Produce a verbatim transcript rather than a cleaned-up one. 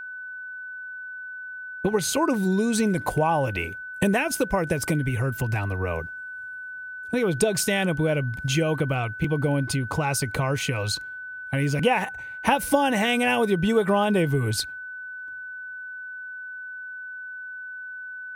But we're sort of losing the quality. And that's the part that's going to be hurtful down the road. I think it was Doug Stanhope who had a joke about people going to classic car shows. And he's like, yeah, have fun hanging out with your Buick Rendezvous.